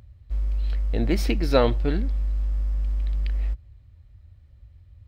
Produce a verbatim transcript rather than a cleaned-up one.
In this example,